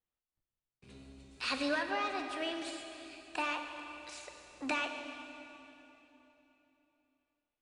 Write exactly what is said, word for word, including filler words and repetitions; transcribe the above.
Have you ever had a dream that, that